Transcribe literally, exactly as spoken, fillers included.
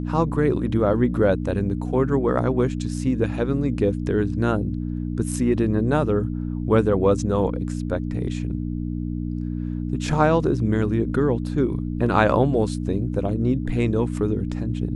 How greatly do I regret that in the quarter where I wish to see the heavenly gift there is none, but see it in another where there was no expectation. The child is merely a girl too, and I almost think that I need pay no further attention.